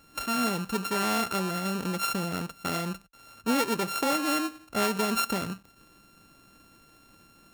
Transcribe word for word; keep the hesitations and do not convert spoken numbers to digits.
time to draw a line in the sand, and we're either for him or against him.